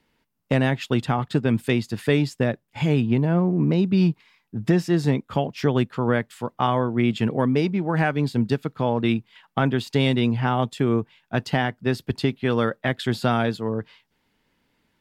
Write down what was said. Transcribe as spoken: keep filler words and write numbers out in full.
and actually talk to them face to face that, hey, you know, maybe this isn't culturally correct for our region, or maybe we're having some difficulty understanding how to attack this particular exercise or